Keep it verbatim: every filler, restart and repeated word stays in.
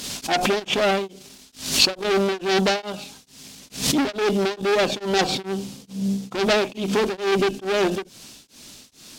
Apinçay, Savel Mouzouba, il allait demander à son maçon comment il faudrait de toiles de